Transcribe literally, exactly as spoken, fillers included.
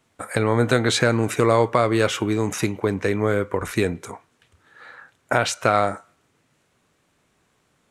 El momento en que se anunció la OPA había subido un cincuenta y nueve por ciento. Hasta